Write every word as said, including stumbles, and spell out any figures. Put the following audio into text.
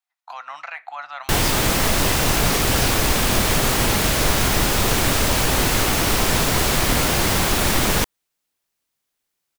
con un recuerdo hermoso.